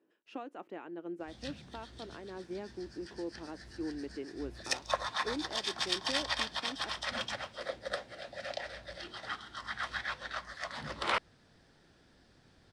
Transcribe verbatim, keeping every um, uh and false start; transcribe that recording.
Scholz auf der anderen Seite sprach von einer sehr guten Kooperation mit den U S A. Und er betonte, die Transatlantische